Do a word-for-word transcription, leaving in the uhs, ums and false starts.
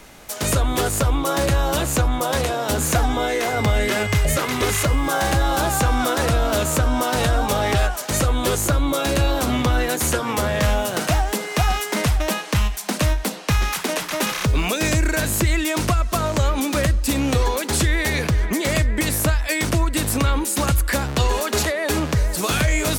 Sama samaya samaya samaya maya sama samaya samaya samaya maya sama samaya maya samaya. Мы разделим пополам в эти ночи небеса, и будет нам сладко очень. Твое